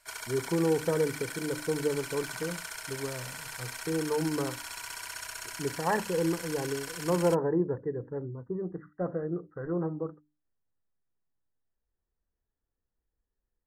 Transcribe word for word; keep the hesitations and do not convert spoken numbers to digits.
بيكونوا فعلا شايفين نفسهم زي ما انت قلت كده، بيبقوا حاسين ان هم مش عارف إن- يعني نظرة غريبة كده، فاهم؟ اكيد انت شفتها في عيون- في عيونهم برضه.